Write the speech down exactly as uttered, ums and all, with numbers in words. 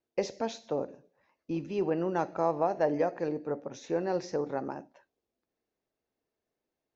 És pastor i viu en una cova d'allò que li proporciona el seu ramat.